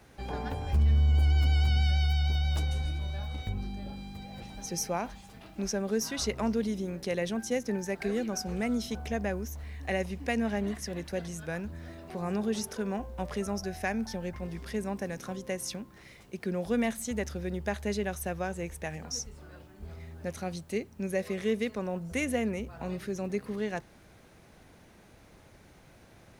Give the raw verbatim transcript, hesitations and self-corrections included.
Ce soir, nous sommes reçus chez Ando Living, qui a la gentillesse de nous accueillir dans son magnifique clubhouse à la vue panoramique sur les toits de Lisbonne pour un enregistrement en présence de femmes qui ont répondu présentes à notre invitation et que l'on remercie d'être venues partager leurs savoirs et expériences. Notre invitée nous a fait rêver pendant des années en nous faisant découvrir à